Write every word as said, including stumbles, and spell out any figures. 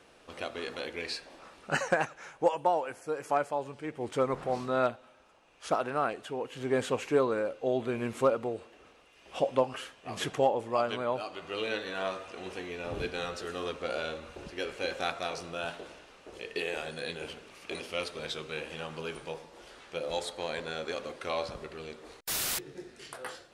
I can't beat a bit of Grease. What about if thirty-five thousand people turn up on uh, Saturday night to watch us against Australia holding inflatable hot dogs in support of Ryan Leal? That'd be brilliant, you know. One thing, you know, leading on to another, but um, to get the thirty-five thousand there, yeah, in, in, a, in the first place would be, you know, unbelievable. But all supporting uh, the hot dog cause, that'd be brilliant.